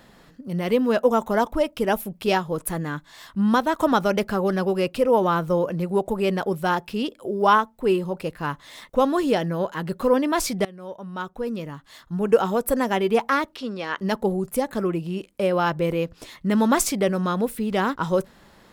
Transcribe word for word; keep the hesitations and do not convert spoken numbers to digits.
Na rimwe ugakora kwe kirabu kia hotana mathako mathondekagwo na gugekirwo watho niguo kugie na uthaki wa kwihokeka. Kwa muhiano angikorwo ni macindano ma kwenyera mundu ahotanaga riria akinya na kuhutia karurigi e wa mbere, namo macindano ma mubira ahot